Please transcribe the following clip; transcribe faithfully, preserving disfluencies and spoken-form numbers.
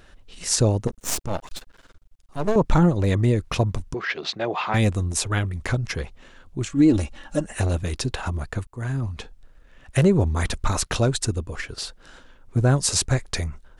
he saw that the spot, although apparently a mere clump of bushes no higher than the surrounding country, was really an elevated hummock of ground. Anyone might have passed close to the bushes, without suspecting